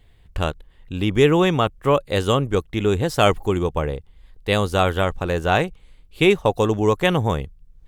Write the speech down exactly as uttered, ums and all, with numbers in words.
অৰ্থাৎ লিবেৰ'ই মাত্ৰ এজন ব্যক্তিলৈহে চাৰ্ভ কৰিব পাৰে, তেওঁ যাৰ যাৰ ফালে যায় সেই সকলোবোৰকে নহয়।